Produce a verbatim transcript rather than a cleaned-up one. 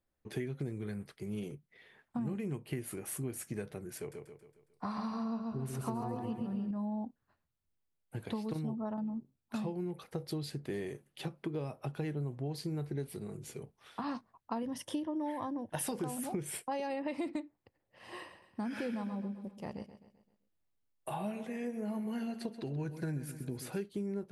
低学年ぐらいの時に、はい。海苔のケースがすごい好きだったんですよ。ああ、かわいいののなんか動物の人の柄の。はい。顔の形をしてて、キャップが赤色の帽子になってるやつなんですよ。あ、ありました。黄色のあのあ、そうです、そう顔の。です。はいはいはい。なんていう名前でしたっけ、あれ。あれ、名前はちょっと覚えてないんですけど、最近になって